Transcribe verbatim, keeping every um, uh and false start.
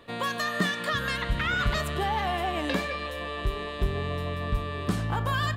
but the light coming out is plain. But